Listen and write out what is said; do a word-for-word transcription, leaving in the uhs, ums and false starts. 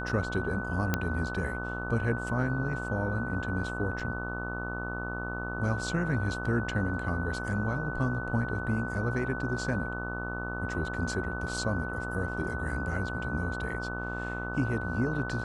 trusted and honored in his day, but had finally fallen into misfortune. While serving his third term in Congress, and while upon the point of being elevated to the Senate, which was considered the summit of earthly aggrandizement in those days, he had yielded to